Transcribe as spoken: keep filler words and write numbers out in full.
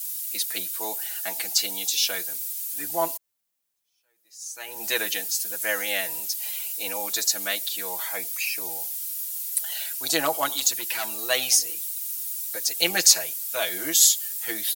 his people and continue to show them. We want to show this same diligence to the very end in order to make your hope sure. We do not want you to become lazy, but to imitate those who